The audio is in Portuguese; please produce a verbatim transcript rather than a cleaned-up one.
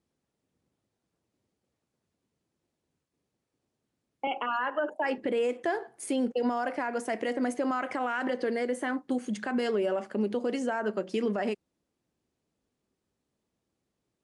É, a água sai preta, sim, tem uma hora que a água sai preta, mas tem uma hora que ela abre a torneira e sai um tufo de cabelo, e ela fica muito horrorizada com aquilo, vai